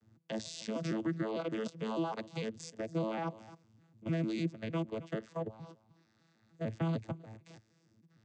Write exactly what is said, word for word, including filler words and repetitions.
As children, we grow up, there's been a lot of kids that go out and they leave and they don't go to church for a while. They finally come back.